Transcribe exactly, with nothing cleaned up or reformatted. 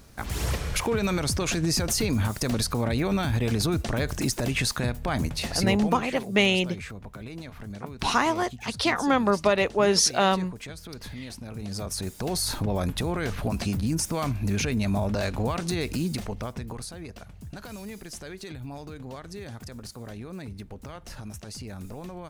В школе номер сто шестьдесят семь Октябрьского района реализует проект «Историческая память». And they might have made a pilot. I can't remember, but it was. Um... Участвуют местные организации ТОС, волонтеры, Фонд Единства, движение «Молодая гвардия» и депутаты Горсовета. Накануне представитель «Молодой гвардии» Октябрьского района и депутат Анастасия Андронова